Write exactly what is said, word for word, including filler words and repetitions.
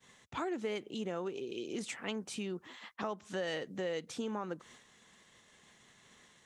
part of it, you know, is trying to help the the team on the